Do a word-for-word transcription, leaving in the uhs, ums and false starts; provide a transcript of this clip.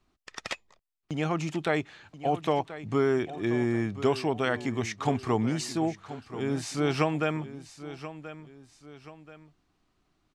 I nie chodzi tutaj o to, by doszło do jakiegoś kompromisu z rządem.